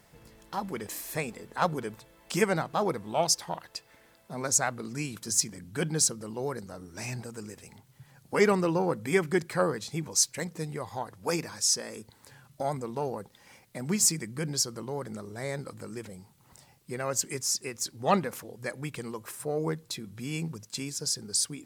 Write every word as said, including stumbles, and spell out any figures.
I would have fainted. I would have given up. I would have lost heart unless I believed to see the goodness of the Lord in the land of the living. Wait on the Lord. Be of good courage. He will strengthen your heart. Wait, I say, on the Lord. And we see the goodness of the Lord in the land of the living. You know, it's it's it's wonderful that we can look forward to being with Jesus in the sweet